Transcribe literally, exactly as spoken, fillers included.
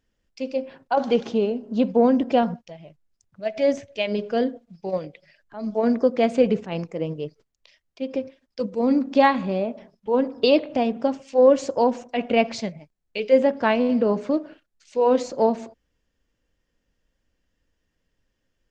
ठीक है। अब देखिए ये बॉन्ड क्या होता है, व्हाट इज केमिकल बॉन्ड, हम बॉन्ड को कैसे डिफाइन करेंगे। ठीक है, तो बॉन्ड क्या है, बॉन्ड एक टाइप का फोर्स ऑफ अट्रैक्शन है, it is a kind of force of